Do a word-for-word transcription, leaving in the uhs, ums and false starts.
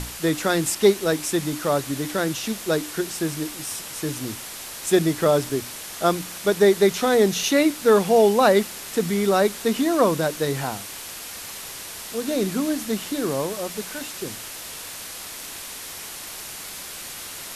they try and skate like Sidney Crosby. They try and shoot like Sidney, Sidney, Sidney Crosby. Um, but they, they try and shape their whole life to be like the hero that they have. Well, again, who is the hero of the Christian?